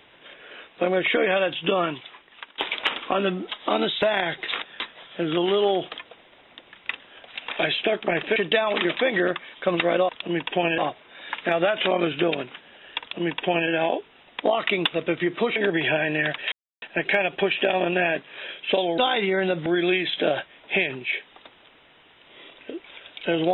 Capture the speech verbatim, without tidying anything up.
So I'm going to show you how that's done. On the on the sack, there's a little. I stuck my fish down with your finger, comes right off. Let me point it out. Now that's what I was doing. Let me point it out. Locking clip. If you push your behind there, I kind of push down on that. So the side here and the released uh, hinge. There's one.